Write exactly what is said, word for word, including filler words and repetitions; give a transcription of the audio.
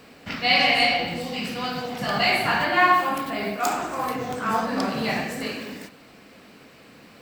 V V V punkts Uldīgas nodaļa punkts L V sadaļā konstatēju protokoli un audio ieraksti.